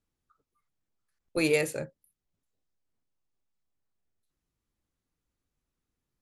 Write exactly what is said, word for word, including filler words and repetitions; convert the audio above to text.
Uy, esa.